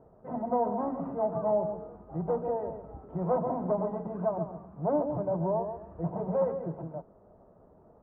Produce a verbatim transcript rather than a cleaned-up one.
Nous, ici en France, les dockers qui refusent d'envoyer des armes montrent la voie, et c'est vrai que c'est là.